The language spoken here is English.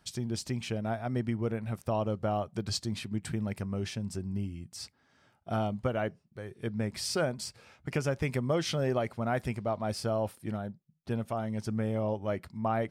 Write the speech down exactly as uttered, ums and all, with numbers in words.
Interesting distinction. I, I maybe wouldn't have thought about the distinction between like emotions and needs. Um, but I, it makes sense because I think emotionally, like when I think about myself, you know, identifying as a male, like my